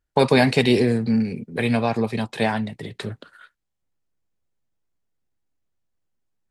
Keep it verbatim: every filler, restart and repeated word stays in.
Poi puoi anche ri- ehm, rinnovarlo fino a tre anni addirittura.